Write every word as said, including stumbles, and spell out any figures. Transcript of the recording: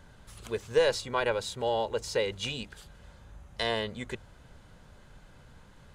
With this, you might have a small, let's say a Jeep, and you could